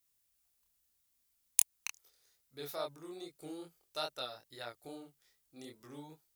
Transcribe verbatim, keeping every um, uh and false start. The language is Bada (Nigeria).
Befablu ni kung tata yakung ni blu